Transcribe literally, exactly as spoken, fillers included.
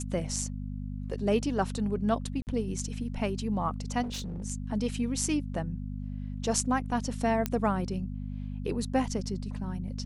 this, that Lady Lufton would not be pleased if he paid you marked attentions, and if you received them, just like that affair of the riding, it was better to decline it